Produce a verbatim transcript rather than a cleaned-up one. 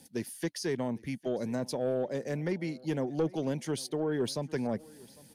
they fixate on people, and that's all. And maybe, you know, local interest story or something like